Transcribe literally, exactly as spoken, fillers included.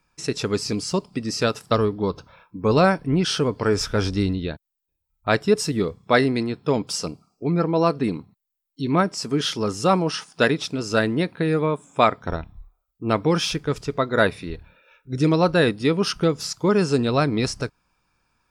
тысяча восемьсот пятьдесят второй год, была низшего происхождения. Отец ее по имени Томпсон умер молодым, и мать вышла замуж вторично за некоего Фаркера, наборщика в типографии, где молодая девушка вскоре заняла место